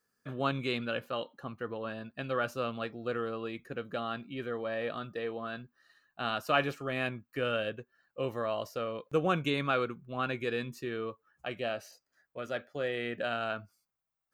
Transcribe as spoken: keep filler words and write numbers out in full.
one game that I felt comfortable in, and the rest of them like literally could have gone either way on day one. Uh, so I just ran good overall. So the one game I would want to get into, I guess, was I played uh,